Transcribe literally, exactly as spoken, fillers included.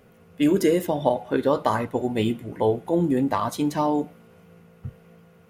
表姐放學去左大埔美湖路公園打韆鞦